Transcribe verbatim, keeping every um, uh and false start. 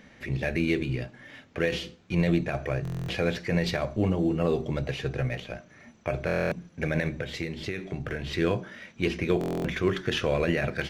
fins ara hi havia, però és inevitable, s'ha d'escanejar una a una la documentació tramesa. Per tant, demanem paciència, comprensió i estigueu convençuts que això a la llarga